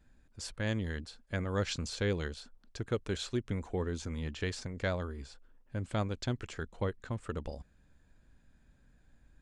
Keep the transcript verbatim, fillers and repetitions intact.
The Spaniards and the Russian sailors took up their sleeping quarters in the adjacent galleries and found the temperature quite comfortable.